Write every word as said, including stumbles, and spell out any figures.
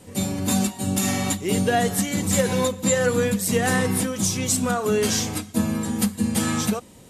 И дайте деду первый взять, учись, малыш.